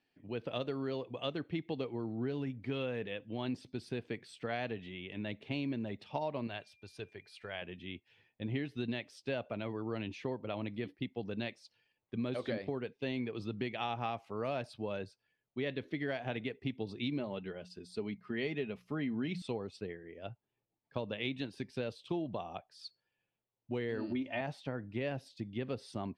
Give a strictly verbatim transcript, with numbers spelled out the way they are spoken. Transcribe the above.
with other real other people that were really good at one specific strategy, and they came and they taught on that specific strategy. And here's the next step. I know we're running short, but I want to give people the next, the most okay. important thing that was the big aha for us was we had to figure out how to get people's email addresses. So we created a free resource area called the Agent Success Toolbox, where mm. we asked our guests to give us some